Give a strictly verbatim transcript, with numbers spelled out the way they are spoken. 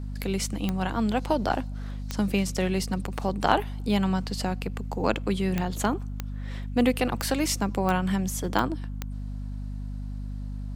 ska lyssna in våra andra poddar som finns där du lyssnar på poddar genom att du söker på Gård och djurhälsan. Men du kan också lyssna på vår hemsida